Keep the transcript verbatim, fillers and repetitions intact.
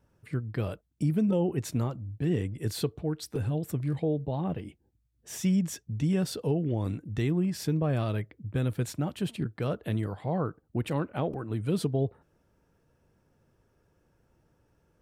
of your gut. Even though it's not big, it supports the health of your whole body. Seed's D S O one Daily Synbiotic benefits not just your gut and your heart, which aren't outwardly visible,